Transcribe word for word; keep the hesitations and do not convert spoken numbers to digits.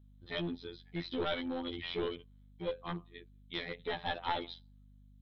attendances. He's still having more than he should, but um, it, yeah, Gaff had eight.